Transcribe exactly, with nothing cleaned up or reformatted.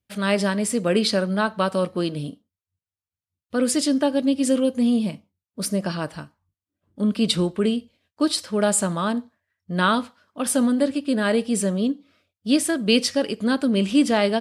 दफनाए जाने से बड़ी शर्मनाक बात और कोई नहीं। पर उसे चिंता करने की जरूरत नहीं है, उसने कहा था। उनकी झोपड़ी, कुछ थोड़ा सामान, नाव और समंदर के किनारे की जमीन, ये सब बेचकर इतना तो मिल ही जाएगा